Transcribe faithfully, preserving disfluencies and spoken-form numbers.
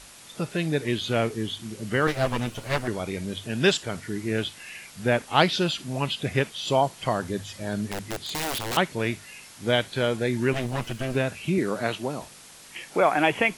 The thing that is uh, is very evident to everybody in this in this country is that ISIS wants to hit soft targets, and it seems likely that uh, they really want to do that here as well. Well, and I think